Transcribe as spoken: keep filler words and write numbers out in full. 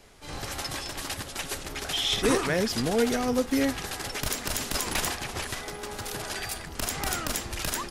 Shit, man, there's more y'all up here.